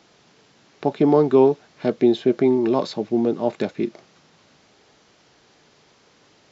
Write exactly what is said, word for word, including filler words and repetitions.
Pokemon Go has been sweeping lots of women off their feet